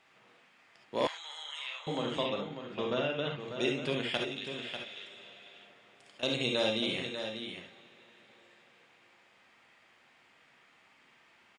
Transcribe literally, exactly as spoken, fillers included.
وأم الفضل لبابة بنت الحارث الهلالية